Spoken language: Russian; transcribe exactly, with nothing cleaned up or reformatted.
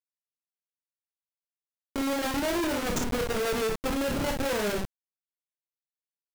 Ненормально я тебе говорю, ты мне другое.